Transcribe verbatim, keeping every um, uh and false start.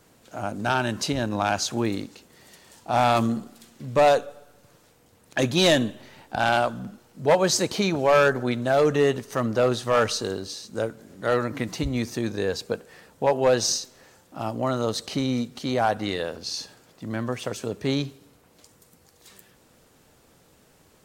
uh, nine and ten last week. Um, but again, uh, what was the key word we noted from those verses? That are going to continue through this, but what was uh, one of those key key ideas? Do you remember? Starts with a P.